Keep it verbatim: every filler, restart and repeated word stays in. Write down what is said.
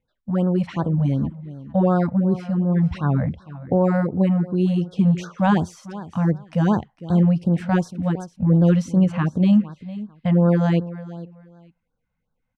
when we've had a win, or when we feel more empowered, or when we can trust our gut and we can trust what we're noticing is happening, and we're like,